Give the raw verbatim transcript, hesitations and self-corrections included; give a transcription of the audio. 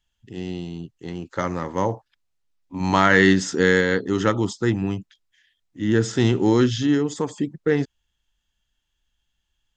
em, em carnaval, mas é, eu já gostei muito. E assim, hoje eu só fico pensando